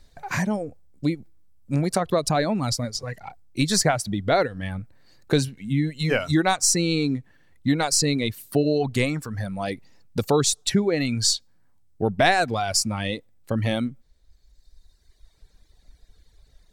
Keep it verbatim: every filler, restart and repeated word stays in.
I don't, we, when we talked about Tyone last night, it's like, he just has to be better, man. Cause you, you, yeah. you're not seeing, you're not seeing a full game from him. Like the first two innings were bad last night from him.